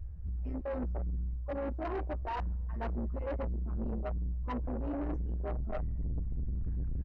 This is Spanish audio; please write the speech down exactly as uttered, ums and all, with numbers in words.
Entonces, comenzó a ejecutar a las mujeres de su familia, concubinas y consortes.